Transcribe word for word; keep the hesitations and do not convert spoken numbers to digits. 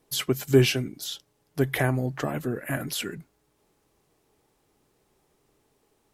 "It's with visions," the camel driver answered.